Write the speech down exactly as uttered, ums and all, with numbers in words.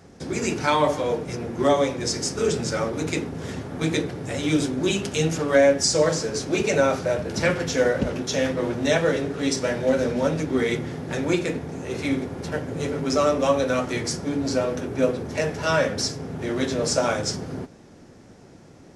Really powerful in growing this exclusion zone. We could, we could use weak infrared sources, weak enough that the temperature of the chamber would never increase by more than one degree, and we could, if, you, if it was on long enough, the exclusion zone could build to ten times the original size.